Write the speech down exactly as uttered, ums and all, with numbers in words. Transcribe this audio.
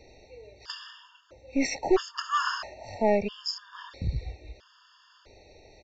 Искусство Хари.